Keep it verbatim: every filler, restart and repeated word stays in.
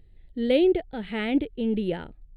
land a hand India